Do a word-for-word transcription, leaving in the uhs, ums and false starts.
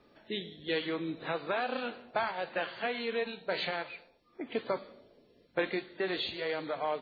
ینتظر بعد خیر البشر. کتاب برای که دل شیعیان را